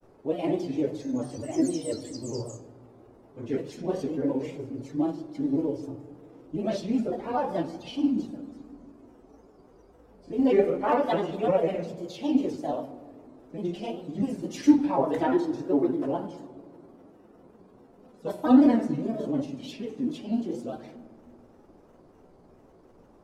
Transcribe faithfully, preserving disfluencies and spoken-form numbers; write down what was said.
What energy of too much? What energy of too little? Or too much of your emotions and too much, too little something. You must use the power of them to change them. So even though you have the power of dimension, you don't have the energy to change yourself, then you can't use the true power of the dimension to go where you want to. So fundamentally, the universe wants you to shift and change yourself.